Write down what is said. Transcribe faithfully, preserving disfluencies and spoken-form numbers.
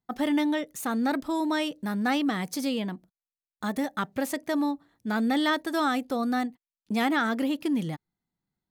ആഭരണങ്ങൾ സന്ദർഭവുമായി നന്നായി മാച്ച് ചെയ്യണം. അത് അപ്രസക്തമോ നന്നല്ലാത്തതോ ആയി തോന്നാൻ ഞാൻ ആഗ്രഹിക്കുന്നില്ല.